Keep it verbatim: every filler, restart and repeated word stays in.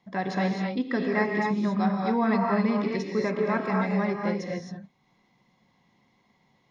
sain. Ikkagi rääkis minuga, ju olen kolleegidest kuidagi targem ja kvaliteetsem.